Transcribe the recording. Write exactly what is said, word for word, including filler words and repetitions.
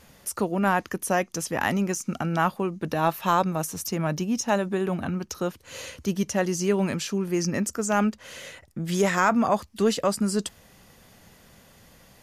Corona hat gezeigt, dass wir einiges an Nachholbedarf haben, was das Thema digitale Bildung anbetrifft, Digitalisierung im Schulwesen insgesamt. Wir haben auch durchaus eine Situation,